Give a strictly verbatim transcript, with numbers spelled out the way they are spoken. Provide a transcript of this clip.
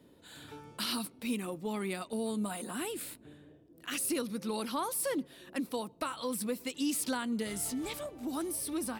I've been a warrior all my life. I sailed with Lord Halsin and fought battles with the Eastlanders. Never once was I